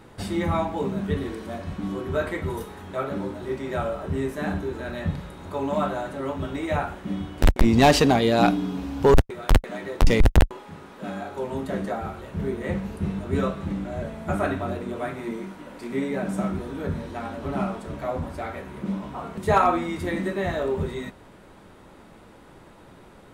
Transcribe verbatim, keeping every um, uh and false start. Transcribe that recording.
She has both and really bad. So the back go down the boat a little out. I mean, sand to the Colorado, Romania, the national boat like the chain, Colon Chacha, and three day. We are a funny malady of today and some and land going out to cow my jacket. Shall we change the nail?